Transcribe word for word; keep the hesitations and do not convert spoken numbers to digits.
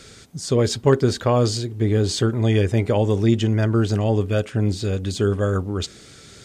So I support this cause because certainly I think all the Legion members and all the veterans uh, deserve our respect.